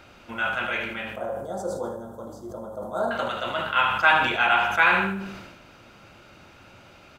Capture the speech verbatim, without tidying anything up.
menggunakan regimen prepnya sesuai dengan kondisi teman-teman, teman-teman akan diarahkan